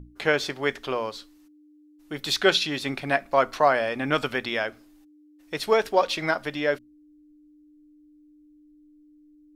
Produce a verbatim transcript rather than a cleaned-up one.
Cursive with clause. We've discussed using connect by prior in another video. It's worth watching that video.